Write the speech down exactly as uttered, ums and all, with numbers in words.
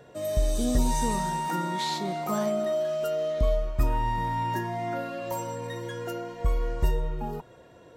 应作如是观。